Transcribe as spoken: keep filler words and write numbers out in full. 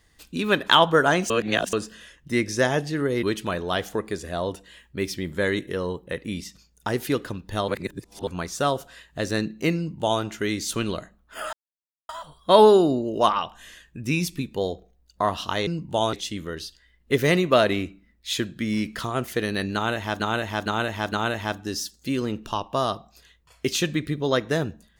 Even Albert Einstein was the exaggerated which my life work is held makes me very ill at ease. I feel compelled of myself as an involuntary swindler. Oh, wow. These people are high involuntary achievers. If anybody should be confident and not have, not have, not have, not have this feeling pop up, it should be people like them.